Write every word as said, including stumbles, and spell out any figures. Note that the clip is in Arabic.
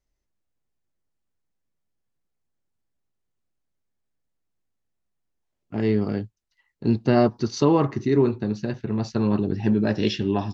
ايوه ايوه. انت بتتصور كتير وانت مسافر مثلا، ولا بتحب بقى تعيش اللحظة